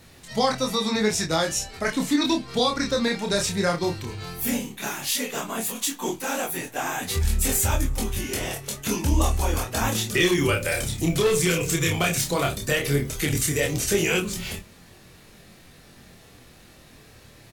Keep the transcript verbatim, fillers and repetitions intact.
portas das universidades para que o filho do pobre também pudesse virar doutor. Vem cá, chega mais, vou te contar a verdade. Cê sabe por que é que o Lula apoia o Haddad? Eu e o Haddad, em doze anos, fizemos mais escola técnica que eles fizeram em cem anos.